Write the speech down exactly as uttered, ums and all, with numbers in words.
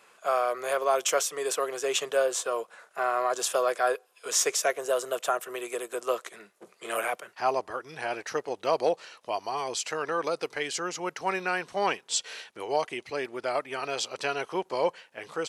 Um, they have a lot of trust in me, this organization does, so um, I just felt like I, it was six seconds, that was enough time for me to get a good look, and you know what happened. Halliburton had a triple-double, while Miles Turner led the Pacers with twenty-nine points. Milwaukee played without Giannis Antetokounmpo, and Chris